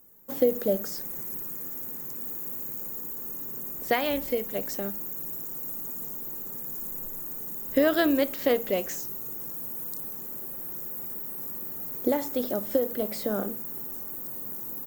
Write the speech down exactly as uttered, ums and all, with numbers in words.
Filplex. Sei ein Filplexer. Höre mit Filplex. Lass dich auf Filplex hören.